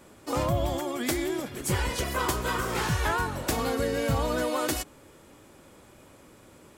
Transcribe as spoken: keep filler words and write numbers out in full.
hold you, touch you from the right. I wanna be the only one.